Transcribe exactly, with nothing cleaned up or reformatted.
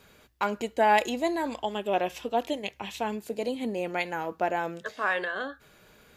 Ankita, even, um, oh my god, I forgot the name, I'm forgetting her name right now, but, um... Aparna.